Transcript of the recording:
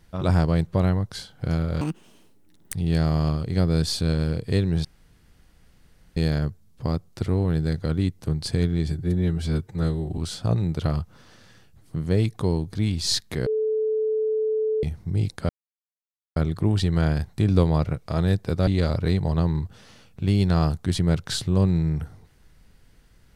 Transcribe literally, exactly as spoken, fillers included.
läheb ainult paremaks ja igatahes eelmisest meie patroonidega liitunud sellised inimesed nagu Sandra, Veiko Kriisk, Miikael Kruusimäe, Tildomar, Anette Taia, Reimo Namm, Liina, Küsimärk Slon,